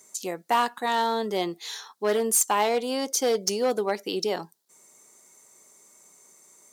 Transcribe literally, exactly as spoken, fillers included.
your background, and what inspired you to do all the work that you do?